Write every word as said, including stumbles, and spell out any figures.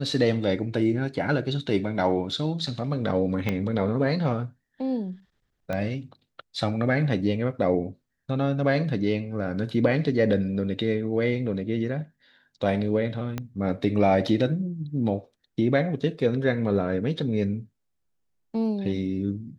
nó sẽ đem về công ty, nó trả lại cái số tiền ban đầu, số sản phẩm ban đầu mà hàng ban đầu nó bán thôi. Ừ. Đấy, xong nó bán thời gian cái bắt đầu nó nó nó bán thời gian là nó chỉ bán cho gia đình đồ này kia quen đồ này kia vậy đó, toàn người quen thôi, mà tiền lời chỉ tính một, chỉ bán một chiếc kem đánh răng mà lời mấy trăm nghìn. Ừ. thì